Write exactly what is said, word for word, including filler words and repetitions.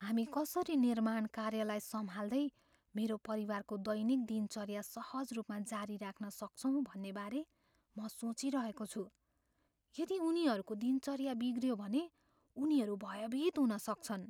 हामी कसरी निर्माण कार्यलाई सम्हाल्दै मेरो परिवारको दैनिक दिनचर्या सहज रूपमा जारी राख्न सक्छौँ भन्नेबारे म सोचिरहेको छु। यदि उनीहरूको दिनचर्या बिग्रियो भने उनीहरू भयभीत हुन सक्छन्।